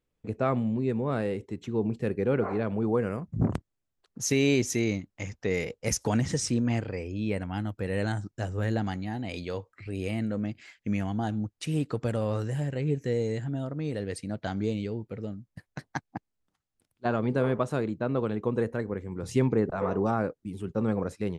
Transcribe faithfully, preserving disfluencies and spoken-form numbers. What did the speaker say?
que estaba muy de moda, este chico míster Queroro, que era muy bueno, ¿no? Sí, sí, este, es con ese sí me reía, hermano, pero eran las, las dos de la mañana y yo riéndome, y mi mamá, muy chico, pero deja de reírte, déjame dormir, el vecino también, y yo, "Uy, perdón". Claro, a mí también me pasa gritando con el Counter-Strike, por ejemplo. Siempre a madrugada insultándome con brasileño.